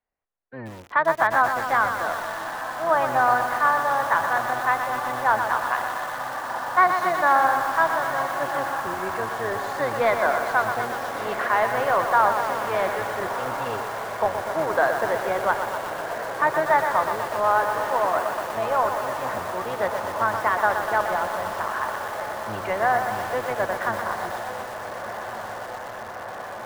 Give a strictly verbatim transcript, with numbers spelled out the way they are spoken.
嗯，他的烦恼是这样的，因为呢，他呢打算跟他先生要小孩，但是呢，他们呢就是处于就是事业的上升期，还没有到事业就是经济巩固的这个阶段。他就在考虑说，如果没有经济很独立的情况下，到底要不要生小孩？你觉得你对这个的看法是什么？